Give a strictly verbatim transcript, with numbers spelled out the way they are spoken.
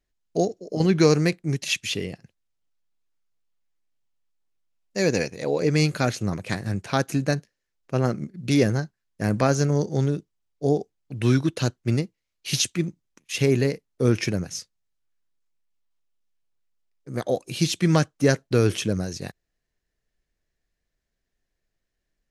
O onu görmek müthiş bir şey yani. Evet, evet. E, o emeğin karşılığında ama yani, hani tatilden falan bir yana yani bazen o onu o duygu tatmini hiçbir şeyle ölçülemez. Ve o hiçbir maddiyatla ölçülemez yani.